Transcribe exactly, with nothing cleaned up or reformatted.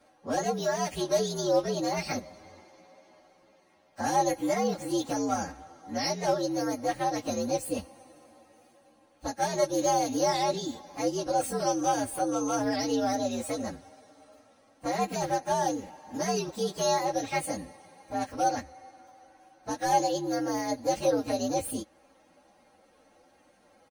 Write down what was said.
ولم يعاق بيني وبين أحد. قالت لا يخزيك الله، لعله إنما ادخرك لنفسه. فقال بلال يا علي أجب رسول الله صلى الله عليه وآله وسلم. فأتى فقال ما يبكيك يا أبا الحسن؟ فأخبره فقال إنما أدخرك لنفسي.